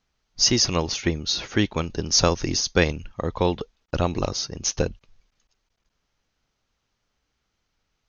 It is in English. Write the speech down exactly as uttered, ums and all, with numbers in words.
Seasonal streams frequent in southeast Spain are called ramblas instead.